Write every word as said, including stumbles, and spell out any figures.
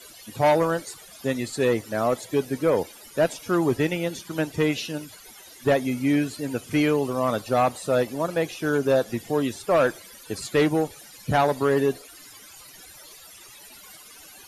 tolerance, then you say, now it's good to go. That's true with any instrumentation that you use in the field or on a job site. You want to make sure that before you start, it's stable, calibrated,